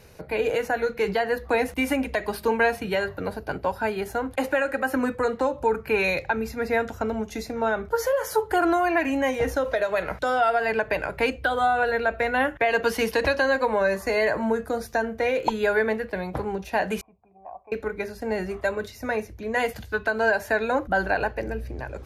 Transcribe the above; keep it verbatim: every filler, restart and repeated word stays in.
¿ok? Es algo que ya después dicen que te acostumbras y ya después no se te antoja y eso. Espero que pase muy pronto porque a mí se me sigue antojando muchísimo, pues el azúcar, ¿no? La harina y eso, pero bueno, todo va a valer la pena, ¿ok? Todo va a valer la pena, pero pues sí, estoy tratando como de ser muy constante y obviamente también con mucha disciplina, ¿ok? Porque eso se necesita muchísima disciplina. Estoy tratando de hacerlo, valdrá la pena al final, ¿ok?